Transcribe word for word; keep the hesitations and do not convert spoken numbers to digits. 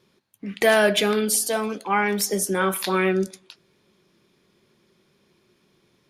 The Johnstone Arms is now farm.